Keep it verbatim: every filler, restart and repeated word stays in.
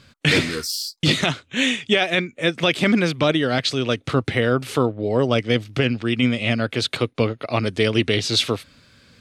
in this. Yeah. Yeah. And it, like him and his buddy are actually like prepared for war. Like they've been reading the Anarchist Cookbook on a daily basis for